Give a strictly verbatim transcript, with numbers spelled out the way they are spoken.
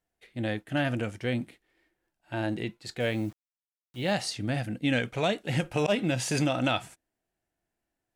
you know, can I have another drink? And it just going, yes, you may have, you know, polite, politeness is not enough.